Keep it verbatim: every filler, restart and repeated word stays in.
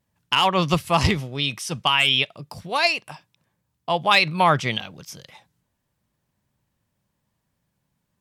out of the five weeks by quite a wide margin, I would say.